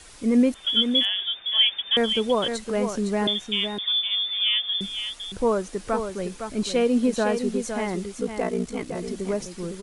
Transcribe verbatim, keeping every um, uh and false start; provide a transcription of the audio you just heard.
In the mid in the mid of the watch, glancing round, paused abruptly, and shading his eyes with his hand, looked out intently to the westward.